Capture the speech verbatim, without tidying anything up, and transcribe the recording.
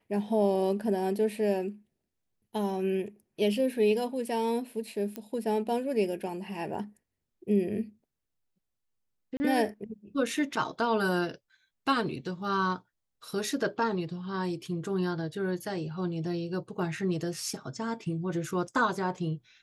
然后可能就是，嗯，也是属于一个互相扶持、互相帮助的一个状态吧。嗯，其实，那如果是找到了伴侣的话，合适的伴侣的话也挺重要的，就是在以后你的一个，不管是你的小家庭，或者说大家庭，